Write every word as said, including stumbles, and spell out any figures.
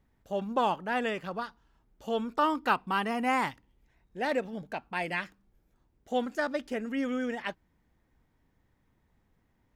ผมบอกได้เลยครับว่าผมต้องกลับมาแน่ๆและเดี๋ยวพอผมกลับไปนะผมจะไปเขียนรีวิวใน